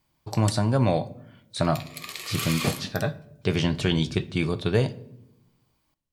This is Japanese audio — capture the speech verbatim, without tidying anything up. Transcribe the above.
コモさんがもう、その自分たちからディビジョンスリーに行くっていうことで、